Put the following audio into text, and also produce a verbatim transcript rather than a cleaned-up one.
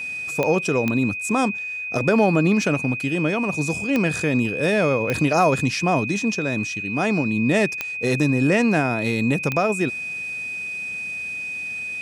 הופעות של האומנים עצמם, הרבה מהאומנים שאנחנו מכירים היום, אנחנו זוכרים איך נראה, או איך נראה, או איך נשמע האודישן שלהם, שירי מימון, נינט, עדן אלנה, נטע ברזיל.